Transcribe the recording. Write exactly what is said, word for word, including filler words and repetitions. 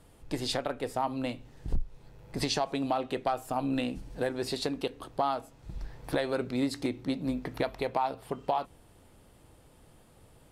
किसी शटर के सामने, किसी शॉपिंग मॉल के पास सामने, रेलवे स्टेशन के पास, फ्लाईओवर ब्रिज के के पास, फुटपाथ